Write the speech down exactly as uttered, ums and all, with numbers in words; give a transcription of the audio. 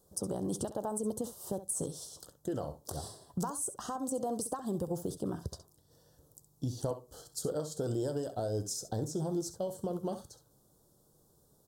zu werden. Ich glaube, da waren Sie Mitte vierzig. Genau, ja. Was haben Sie denn bis dahin beruflich gemacht? Ich habe zuerst eine Lehre als Einzelhandelskaufmann gemacht.